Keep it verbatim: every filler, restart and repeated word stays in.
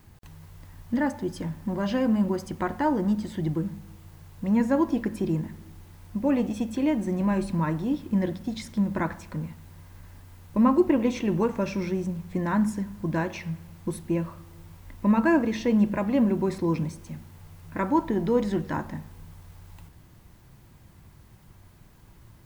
Здравствуйте, уважаемые гости портала «Нити судьбы». Меня зовут Екатерина. Более десяти лет занимаюсь магией и энергетическими практиками. Помогу привлечь любовь в вашу жизнь, финансы, удачу, успех. Помогаю в решении проблем любой сложности. Работаю до результата.